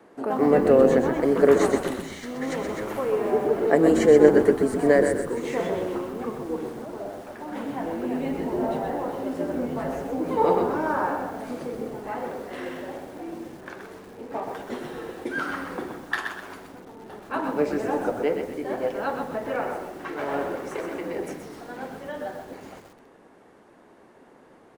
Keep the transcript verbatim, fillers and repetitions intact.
Мы тоже. Они, короче, такие. Они еще иногда такие сгинаются. Вы же звука прелесть или нет? Всем привет.